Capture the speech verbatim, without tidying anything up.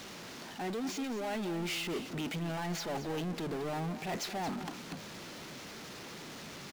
I don't see why you should be penalized for going to the wrong platform.